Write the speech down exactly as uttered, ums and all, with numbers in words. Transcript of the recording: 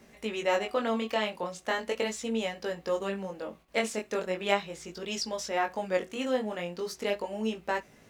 actividad económica en constante crecimiento en todo el mundo. El sector de viajes y turismo se ha convertido en una industria con un impacto